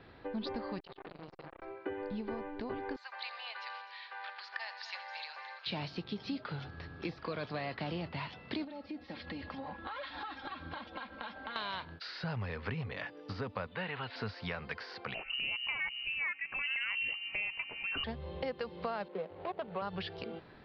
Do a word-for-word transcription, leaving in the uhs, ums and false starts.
Он что хочешь привезет. Его только заприметив, пропускают всех вперед. Часики тикают, и скоро твоя карета превратится в тыкву. Самое время заподариваться с Яндекс.Сплит. Это папе, это бабушке.